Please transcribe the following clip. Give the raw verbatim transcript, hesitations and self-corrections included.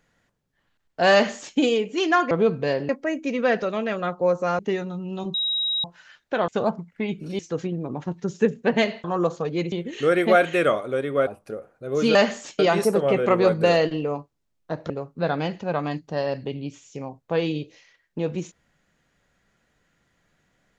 Eh, sì, sì, no, che è proprio bello. E poi ti ripeto, non è una cosa, io non, non però insomma, questo film mi ha fatto questo effetto, non lo so, ieri Lo riguarderò, lo riguarderò. L'avevo sì, già eh, sì, anche visto, ma perché è lo proprio riguarderò. bello, è bello, veramente, veramente bellissimo. Poi ne ho visti